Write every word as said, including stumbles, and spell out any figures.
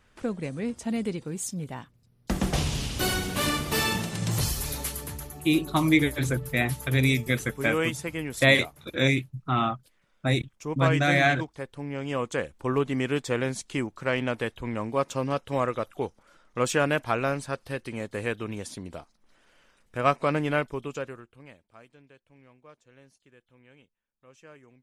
프로그램을 전해드리고 있습니다. कि हम भी कर सकते हैं अगर ये कर सकता है तो 세계 뉴스입니다. हाँ भाई 조 바이든 미국 대통령이 어제 볼로디미르 젤렌스키 우크라이나 대통령과 전화 통화를 갖고 러시아 내 반란 사태 등에 대해 논의했습니다. 백악관은 이날 보도자료를 통해 바이든 대통령과 젤렌스키 대통령이 러시아 용